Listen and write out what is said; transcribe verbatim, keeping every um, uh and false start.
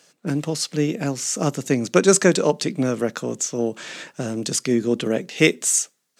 and possibly else other things. But just go to Optic Nerve Records or um, just Google Direct Hits